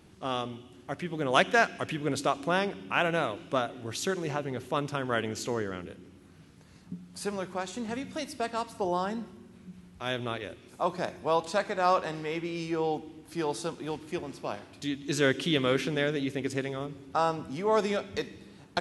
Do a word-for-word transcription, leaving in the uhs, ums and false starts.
Um, are people going to like that? Are people going to stop playing? I don't know, but we're certainly having a fun time writing the story around it. Similar question. Have you played Spec Ops: The Line? I have not yet. Okay. Well, check it out, and maybe you'll feel sim you'll feel inspired. Do you, is there a key emotion there that you think it's hitting on? Um, you are the. It,